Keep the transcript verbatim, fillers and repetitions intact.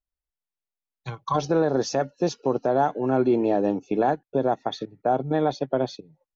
El cos de les receptes portarà una línia d'enfilat per a facilitar-ne la separació.